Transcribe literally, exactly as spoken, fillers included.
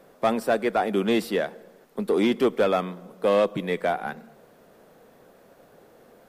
bangsa kita Indonesia untuk hidup dalam kebinekaan.